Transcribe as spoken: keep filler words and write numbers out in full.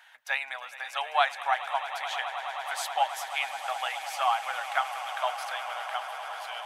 Dean Millers, there's always great competition for spots in the league side, whether it comes from the Colts team, whether it comes from the reserve.